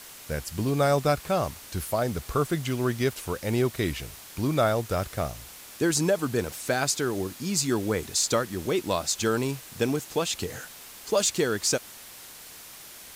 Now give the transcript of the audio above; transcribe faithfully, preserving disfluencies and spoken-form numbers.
That's Blue Nile dot com to find the perfect jewelry gift for any occasion. Blue Nile dot com. There's never been a faster or easier way to start your weight loss journey than with PlushCare. PlushCare accepts